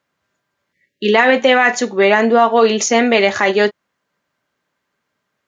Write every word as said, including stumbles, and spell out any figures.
Hilabete batzuk beranduago hil zen bere jaioterrian.